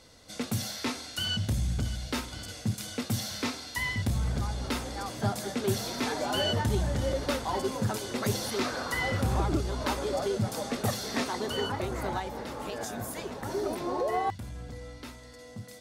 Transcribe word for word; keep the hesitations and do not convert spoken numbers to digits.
Always coming crazy. Already know how it be. Cause I live this gangsta life, can't you see?